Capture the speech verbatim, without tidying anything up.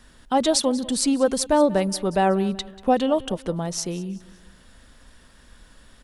I just wanted to see where the spellbanks were buried, quite a lot of them, I see.